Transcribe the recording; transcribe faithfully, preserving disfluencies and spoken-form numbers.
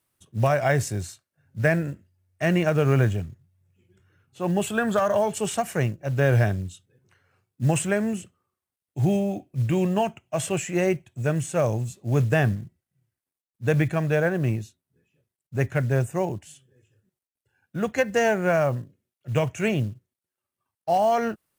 by ISIS than any other religion. So Muslims are also suffering at their hands. Muslims who do not associate themselves with them, they become their enemies. They cut their throats. Look at their um, doctrine. All